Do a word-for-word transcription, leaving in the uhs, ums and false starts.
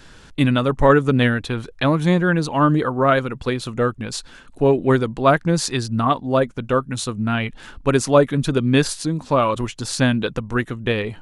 In another part of the narrative, Alexander and his army arrive at a place of darkness, quote, where the blackness is not like the darkness of night, but is like unto the mists and clouds which descend at the break of day.